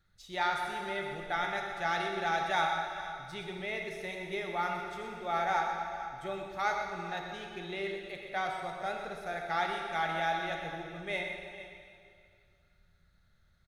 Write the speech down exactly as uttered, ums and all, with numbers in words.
छियासीमे भूटानक चारिम राजा जिगमेद सेंगे वाङछ्युग द्वारा जोङ्खाक उन्नतिक लेल एकटा स्वतन्त्र सरकारी कार्यालयक रूपमे